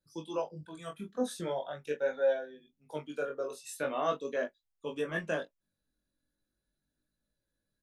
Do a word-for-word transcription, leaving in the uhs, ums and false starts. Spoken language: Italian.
futuro un pochino più prossimo anche per eh, un computer bello sistemato che, che ovviamente